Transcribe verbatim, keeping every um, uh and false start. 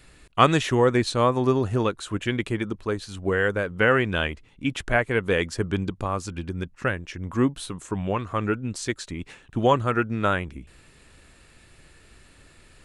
On the shore they saw the little hillocks which indicated the places where, that very night, each packet of eggs had been deposited in the trench in groups of from one hundred sixty to one hundred ninety.